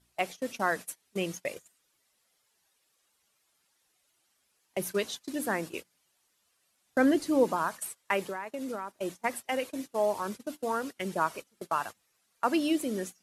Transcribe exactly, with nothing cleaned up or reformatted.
extra charts namespace. I switch to Design View. From the toolbox, I drag and drop a text edit control onto the form and dock it to the bottom. I'll be using this to